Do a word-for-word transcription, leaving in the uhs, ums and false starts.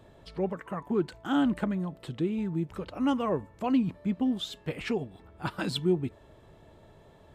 It's Robert Kirkwood, and coming up today we've got another Funny People special, as we'll be